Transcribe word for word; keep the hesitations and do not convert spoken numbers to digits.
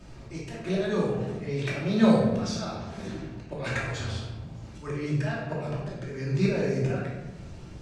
Está claro, el camino pasa por las causas, por evitar, por la parte preventiva de evitar